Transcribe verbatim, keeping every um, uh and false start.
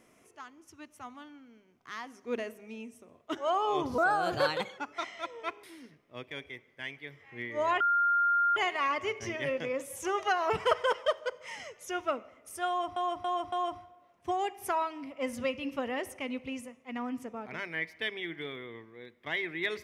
stunts with someone as good as me, so. Oh, oh wow. God. Okay, okay. Thank you. We, what an attitude it is. Super. Super. So, oh, oh, oh, fourth song is waiting for us. Can you please announce about Anna, it? Next time you do, try real